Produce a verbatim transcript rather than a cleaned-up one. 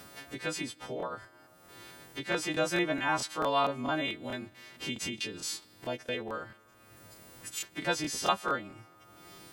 Because he's poor. Because he doesn't even ask for a lot of money when he teaches like they were. Because he's suffering.